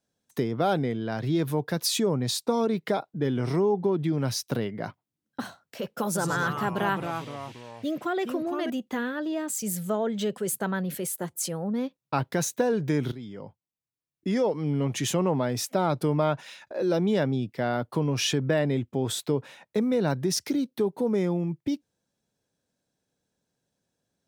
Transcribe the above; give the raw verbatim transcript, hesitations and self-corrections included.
Consisteva nella rievocazione storica del rogo di una strega. Oh, che cosa macabra! In quale comune d'Italia si svolge questa manifestazione? A Castel del Rio. Io non ci sono mai stato, ma la mia amica conosce bene il posto e me l'ha descritto come un piccolo